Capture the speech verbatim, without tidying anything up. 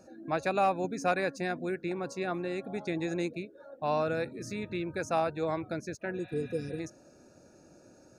माशाल्लाह वो भी सारे अच्छे हैं, पूरी टीम अच्छी है, हमने एक भी चेंजेस नहीं की और इसी टीम के साथ जो हम कंसिस्टेंटली खेलते हैं।